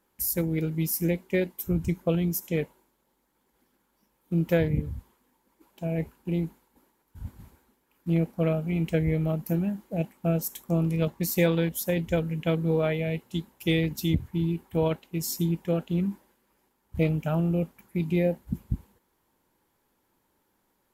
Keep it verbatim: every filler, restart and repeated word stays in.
So will be selected through the following step. Interview. Directly নিয়োগ করা হবে ইন্টারভিউর মাধ্যমে। at first go on the official website w w w dot i i t k g p dot a c dot in, then download P D F